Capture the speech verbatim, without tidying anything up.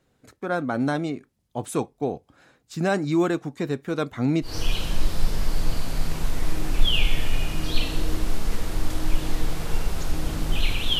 특별한 만남이 없었고 지난 이월에 국회 대표단 방미